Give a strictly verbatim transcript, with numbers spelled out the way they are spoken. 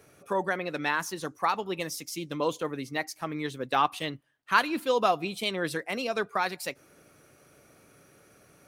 programming of the masses are probably going to succeed the most over these next coming years of adoption. How do you feel about VeChain, or is there any other projects that